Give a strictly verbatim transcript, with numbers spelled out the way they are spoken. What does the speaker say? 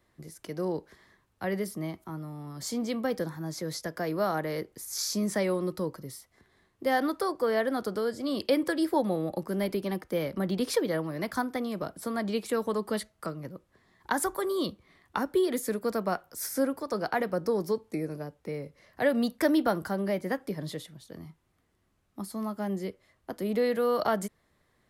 ですけど、あれですね、あの新人バイトの話をした回はあれ審査用のトークです。で、あのトークをやるのと同時にエントリーフォームも送んないといけなくて、まあ履歴書みたいなもんよね、簡単に言えば。そんな履歴書ほど詳しく書くけど、あそこにアピールする言葉することがあればどうぞっていうのがあって、あれをみっかみばん考えてたっていう話をしましたね。まあそんな感じ。あといろいろあ